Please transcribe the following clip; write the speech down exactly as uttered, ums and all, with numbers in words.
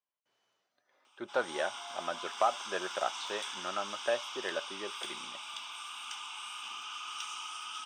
Tuttavia, la maggior parte delle tracce non hanno testi relativi al crimine.